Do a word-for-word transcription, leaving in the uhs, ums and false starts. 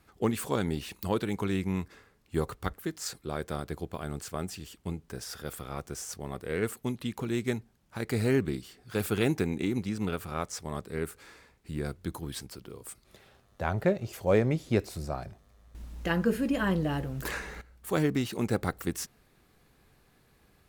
Und ich freue mich, heute den Kollegen Jörg Packwitz, Leiter der Gruppe einundzwanzig und des Referates zweihundertelf, und die Kollegin Heike Helbig, Referentin in eben diesem Referat zweihundertelf, hier begrüßen zu dürfen. Danke, ich freue mich, hier zu sein. Danke für die Einladung. Frau Helbig und Herr Packwitz,